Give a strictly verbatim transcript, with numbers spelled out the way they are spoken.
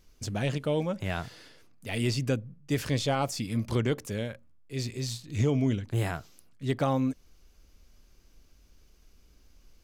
is bijgekomen. Ja. Ja, je ziet dat differentiatie in producten is, is heel moeilijk. Ja. Je kan